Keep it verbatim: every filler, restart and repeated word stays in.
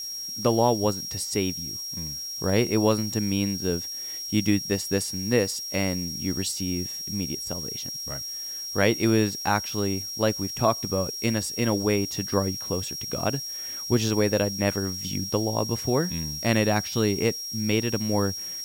the law wasn't to save you, mm. right? It wasn't a means of you do this, this, and this, and you receive immediate salvation. Right. Right? It was actually, like we've talked about, in a, in a way to draw you closer to God, which is a way that I'd never viewed the law before. Mm. And it actually, it made it a more